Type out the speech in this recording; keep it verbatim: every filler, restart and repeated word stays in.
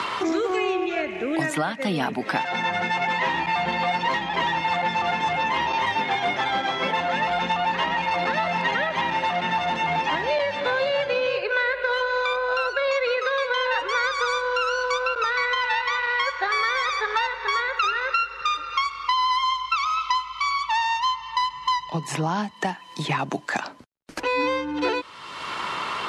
Od Zlata jabuka. Od Zlata jabuka.